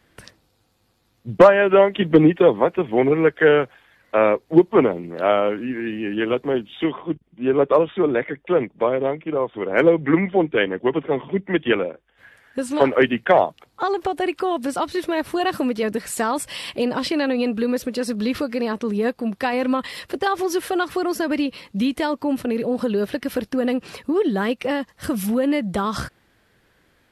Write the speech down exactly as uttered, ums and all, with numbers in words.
Baie dankie Benita, wat 'n wonderlike uh, opening. Uh, jy, jy laat my so goed, jy laat alles so lekker klink. Baie dankie daarvoor. Hallo Bloemfontein, ek hoop dit gaan goed met julle. Vanuit die Kaap. Alle pad uit die Kaap, dis absoluut my voorreg om met jou te gesels. En as jy nou nou een bloem is, moet jy asseblief ook in die ateljee kom kuier, maar vertel vir ons so vinnig voor ons nou by die detail kom van hierdie ongelooflike vertoning. Hoe lyk 'n gewone dag